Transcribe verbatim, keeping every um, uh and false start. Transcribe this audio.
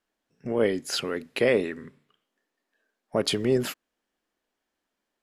Wait, through a game? What do you mean?